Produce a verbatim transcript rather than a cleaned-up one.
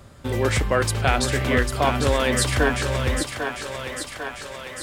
The worship arts pastor here at Copper Alliance Church.